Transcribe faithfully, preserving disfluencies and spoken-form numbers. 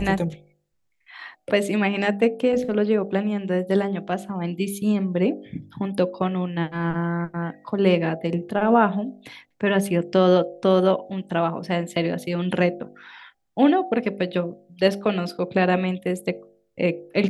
este Imagínate, templo? pues imagínate que eso lo llevo planeando desde el año pasado en diciembre, junto con una colega del trabajo, pero ha sido todo, todo un trabajo, o sea, en serio, ha sido un reto. Uno, porque pues yo desconozco claramente este, eh, el